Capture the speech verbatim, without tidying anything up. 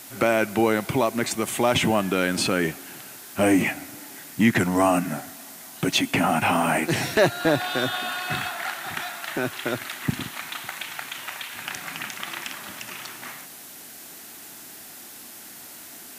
bad boy and pull up next to the Flash one day and say, hey, you can run, but you can't hide.